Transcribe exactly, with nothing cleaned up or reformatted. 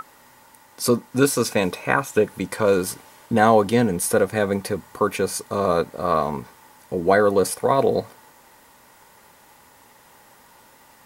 So this is fantastic because now again, instead of having to purchase a, um, a wireless throttle,